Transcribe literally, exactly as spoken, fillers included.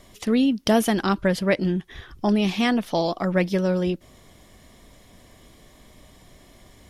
Three dozen operas written, only a handful are regularly